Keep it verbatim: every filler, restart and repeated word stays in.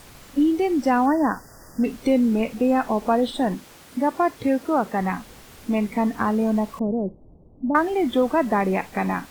ᱤᱧ ᱨᱮᱱ ᱡᱟᱶᱟᱭᱟᱜ ᱢᱤᱫᱴᱮᱱ ᱢᱮᱫ ᱨᱮᱭᱟᱜ ᱚᱯᱟᱨᱮᱥᱚᱱ ᱜᱟᱯᱟ ᱴᱷᱟᱹᱣᱠᱟᱹ ᱟᱠᱟᱱᱟ, ᱢᱮᱱᱠᱷᱟᱱ ᱟᱞᱮ ᱚᱱᱟ ᱠᱷᱚᱨᱚᱪ ᱵᱟᱝᱞᱮ ᱡᱚᱜᱟᱲ ᱫᱟᱲᱮᱭᱟᱜ ᱠᱟᱱᱟ ᱾